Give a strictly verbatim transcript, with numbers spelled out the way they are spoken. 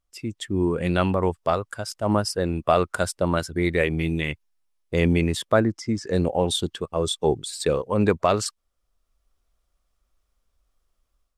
to a number of bulk customers, and bulk customers really, I mean, uh, uh, municipalities and also to households. So on the bulk